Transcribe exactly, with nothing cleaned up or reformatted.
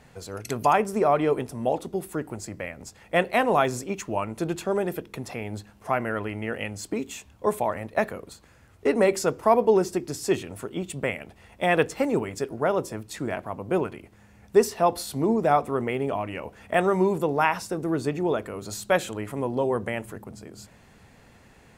divides the audio into multiple frequency bands and analyzes each one to determine if it contains primarily near-end speech or far-end echoes. It makes a probabilistic decision for each band and attenuates it relative to that probability. This helps smooth out the remaining audio and remove the last of the residual echoes, especially from the lower band frequencies.